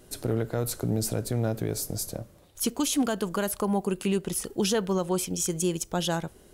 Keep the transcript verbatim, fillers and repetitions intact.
Привлекаются к административной ответственности. В текущем году в городском округе Люберцы уже было восемьдесят девять пожаров.